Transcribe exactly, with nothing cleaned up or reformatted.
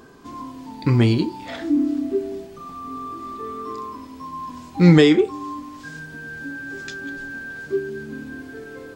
Me? Maybe?